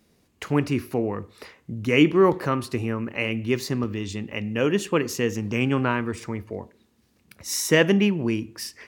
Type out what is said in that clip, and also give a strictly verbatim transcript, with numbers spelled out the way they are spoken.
twenty-four, Gabriel comes to him and gives him a vision. And notice what it says in Daniel nine, verse twenty-four. seventy weeks